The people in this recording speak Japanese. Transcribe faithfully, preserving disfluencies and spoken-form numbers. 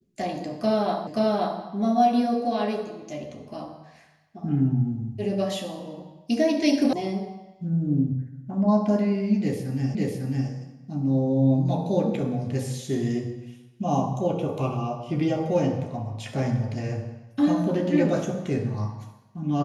たりとか、か周りをこう歩いてみたりとか、あうの、ん。する場所、意外と行くね。うん。あのあたりいいですよね。いいですよね。あの、まあ、皇居もですし、まあ、皇居から日比谷公園とかも近いので、ああ、散歩できる場所っていうのは、あの